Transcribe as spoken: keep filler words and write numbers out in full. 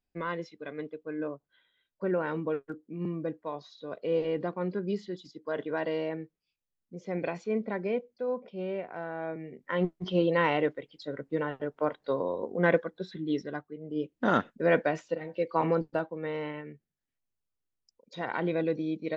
Mare sicuramente quello, quello è un, bol- un bel posto e da quanto ho visto ci si può arrivare, mi sembra, sia in traghetto che ehm, anche in aereo perché c'è proprio un aeroporto, un aeroporto sull'isola, quindi Ah, dovrebbe essere anche comoda come, cioè, a livello di, di